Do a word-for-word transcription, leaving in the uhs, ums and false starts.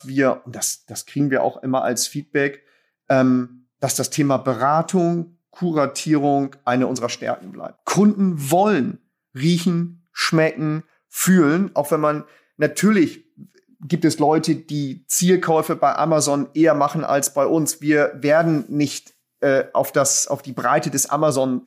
wir, und das, das kriegen wir auch immer als Feedback, ähm, dass das Thema Beratung, Kuratierung eine unserer Stärken bleibt. Kunden wollen riechen, schmecken, fühlen, auch wenn man natürlich gibt es Leute, die Zielkäufe bei Amazon eher machen als bei uns. Wir werden nicht äh, auf das, auf die Breite des Amazon